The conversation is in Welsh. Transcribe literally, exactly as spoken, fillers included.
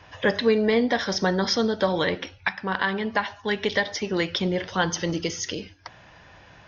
Rydw i'n mynd achos mae noson Nadolig ac mae angen dathlu gyda'r teulu cyn i'r plant fynd i gysgu.